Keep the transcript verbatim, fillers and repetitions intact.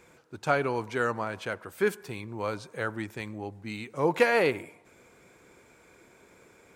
The title of Jeremiah chapter fifteen was Everything Will Be Okay.